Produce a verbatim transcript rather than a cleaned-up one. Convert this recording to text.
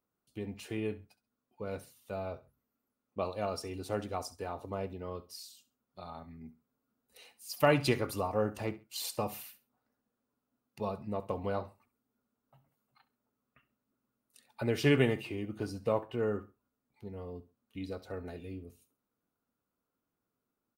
been treated with, uh, well, L S E, lysergic acid dialthomide. You know, it's um, it's very Jacob's Ladder type stuff, but not done well. And there should have been a queue because the doctor, you know, use that term lightly with